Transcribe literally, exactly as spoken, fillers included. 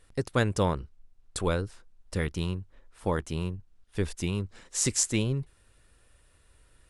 It went on. twelve, thirteen, fourteen, fifteen, sixteen.